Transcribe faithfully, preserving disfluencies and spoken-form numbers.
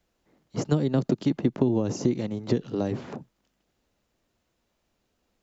it's not enough to keep people who are sick and injured alive